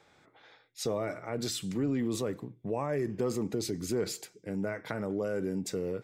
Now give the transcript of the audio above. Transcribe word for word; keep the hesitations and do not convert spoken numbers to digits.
So I, I just really was like, why doesn't this exist? And that kind of led into